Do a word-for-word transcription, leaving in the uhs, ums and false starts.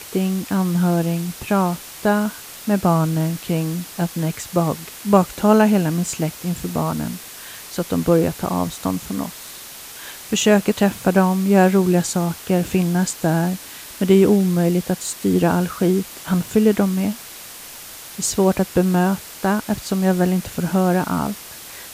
släkting, anhörig prata med barnen kring att Nex bak, baktalar hela min släkt inför barnen så att de börjar ta avstånd från oss. Försöker träffa dem, göra roliga saker, finnas där, men det är ju omöjligt att styra all skit han fyller dem med. Det är svårt att bemöta eftersom jag väl inte får höra allt.